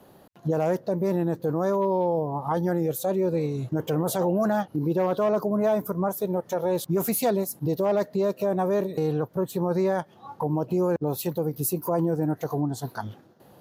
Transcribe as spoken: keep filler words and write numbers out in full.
Y a la vez también en este nuevo año aniversario de nuestra hermosa comuna, invitamos a toda la comunidad a informarse en nuestras redes y oficiales de todas las actividades que van a haber en los próximos días con motivo de los ciento veinticinco años de nuestra comuna San Carlos.